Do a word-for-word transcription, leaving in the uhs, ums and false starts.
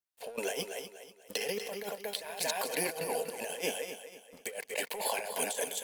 फोनलाई धेरै पटक चार्ज गरिरहनु हुँदैन है, ब्याट्री पो खराब हुन्छ नि।